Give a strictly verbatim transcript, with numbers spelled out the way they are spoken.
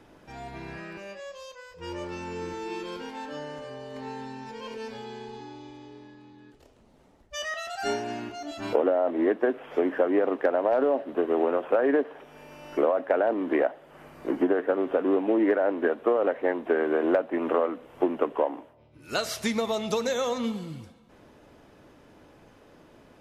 Hola amiguetes, soy Javier Canamaro desde Buenos Aires, Cloacalandia. Y quiero dejar un saludo muy grande a toda la gente del latin roll punto com. Lástima bandoneón,